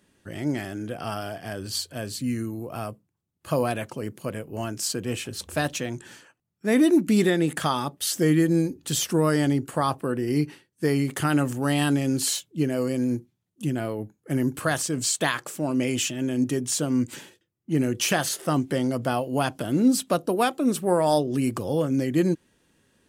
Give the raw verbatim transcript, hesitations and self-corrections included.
and uh, as as you uh, poetically put it once, seditious fetching. They didn't beat any cops. They didn't destroy any property. They kind of ran in, you know, in you know an impressive stack formation and did some, you know, chest thumping about weapons. But the weapons were all legal, and they didn't